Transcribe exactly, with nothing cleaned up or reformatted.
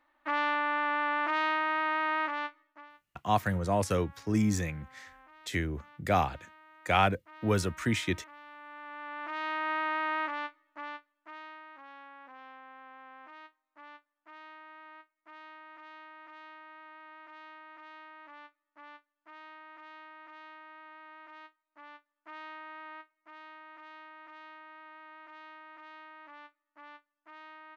Offering was also pleasing to God. God was appreciative.